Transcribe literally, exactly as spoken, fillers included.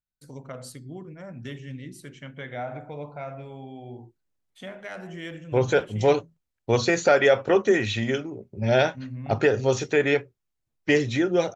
colocado seguro, né? Desde o início eu tinha pegado e colocado. Tinha ganhado dinheiro de novo, Você, já tinha. vo- você estaria protegido, né? Uhum. Ape- Você teria perdido